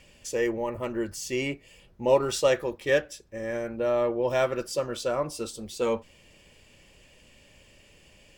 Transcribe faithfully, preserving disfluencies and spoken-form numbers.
say one hundred C motorcycle kit, and uh, we'll have it at Summer Sound System. So